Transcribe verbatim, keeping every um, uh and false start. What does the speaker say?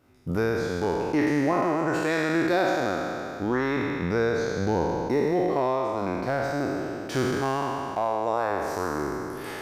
this book. If you want to understand the New Testament, read this book. It will cause the New Testament to come alive for you.